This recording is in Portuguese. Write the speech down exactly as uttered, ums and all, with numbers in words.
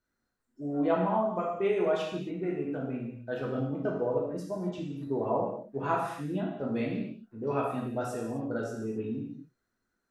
O Yamal, o Mbappé, eu acho que o Dembélé também está jogando muita bola, principalmente individual. O Rafinha também, entendeu? O Rafinha do Barcelona, brasileiro aí.